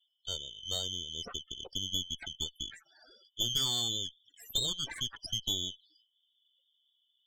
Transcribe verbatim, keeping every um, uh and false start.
I don't know, nine a.m. or something. I'm gonna go get some breakfast. And there are like five or six people